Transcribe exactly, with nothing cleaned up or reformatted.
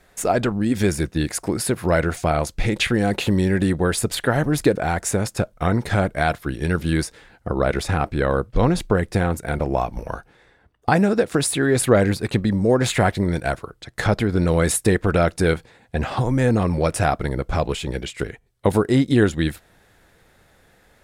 Decide to revisit the exclusive Writer Files Patreon community where subscribers get access to uncut ad-free interviews, a writer's happy hour, bonus breakdowns, and a lot more. I know that for serious writers, it can be more distracting than ever to cut through the noise, stay productive, and home in on what's happening in the publishing industry. Over eight years, we've